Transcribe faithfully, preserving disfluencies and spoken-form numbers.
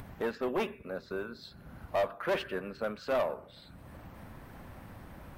is the weaknesses of Christians themselves.